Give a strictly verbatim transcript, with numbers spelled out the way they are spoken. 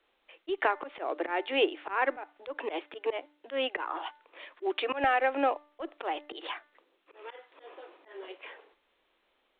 i kako se obrađuje i farba dok ne stigne do igala. Učimo naravno od pletilja.